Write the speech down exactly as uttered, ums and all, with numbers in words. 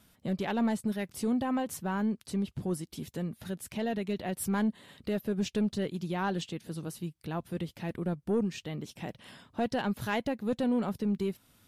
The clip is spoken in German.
Ja, und die allermeisten Reaktionen damals waren ziemlich positiv, denn Fritz Keller, der gilt als Mann, der für bestimmte Ideale steht, für sowas wie Glaubwürdigkeit oder Bodenständigkeit. Heute am Freitag wird er nun auf dem D